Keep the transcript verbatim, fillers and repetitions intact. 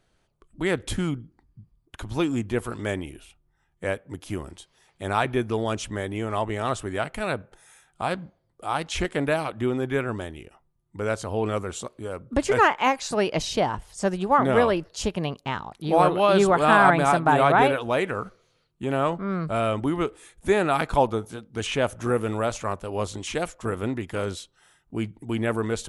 we had two completely different menus at McEwen's, and I did the lunch menu. And I'll be honest with you, I kind of, I, I chickened out doing the dinner menu. But that's a whole nother. Uh, but you're not actually a chef, so that you weren't no. really chickening out. You well, were, I was. You were well, hiring I mean, somebody, I, you know, right? I did it later. You know, mm. uh, we were. Then I called it the, the chef-driven restaurant that wasn't chef-driven because we we never missed